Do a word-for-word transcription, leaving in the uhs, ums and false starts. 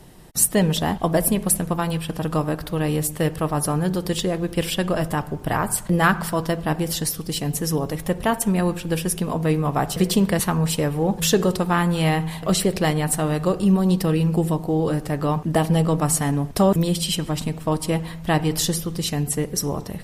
Z tym, że obecnie postępowanie przetargowe, które jest prowadzone, dotyczy jakby pierwszego etapu prac na kwotę prawie trzysta tysięcy złotych. Te prace miały przede wszystkim obejmować wycinkę samosiewu, przygotowanie oświetlenia całego i monitoringu wokół tego dawnego basenu. To mieści się właśnie w kwocie prawie trzysta tysięcy złotych.